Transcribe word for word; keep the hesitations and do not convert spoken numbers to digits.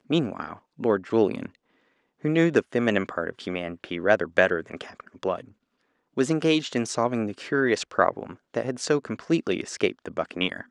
Meanwhile, Lord Julian, who knew the feminine part of humanity rather better than Captain Blood, was engaged in solving the curious problem that had so completely escaped the buccaneer.